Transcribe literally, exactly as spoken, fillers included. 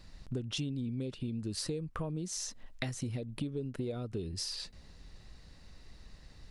The genie made him the same promise as he had given the others.